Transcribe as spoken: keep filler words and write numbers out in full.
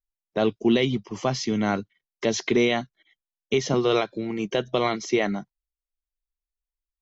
del col·legi professional que es crea és el de la Comunitat Valenciana.